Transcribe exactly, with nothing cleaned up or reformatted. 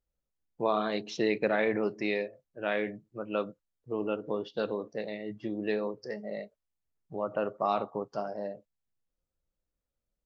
वहाँ एक से एक राइड होती है। राइड मतलब रोलर कोस्टर होते हैं, झूले होते हैं, वाटर पार्क होता है।